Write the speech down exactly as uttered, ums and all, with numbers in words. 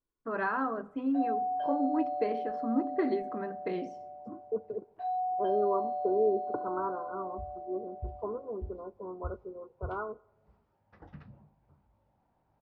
litoral, assim, eu como muito peixe, eu sou muito feliz comendo peixe. É, eu amo peixe, camarão, assim, a gente come muito, né? Como eu moro aqui no litoral.